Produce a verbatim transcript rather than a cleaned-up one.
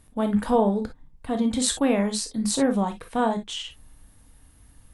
When cold, cut into squares and serve like fudge.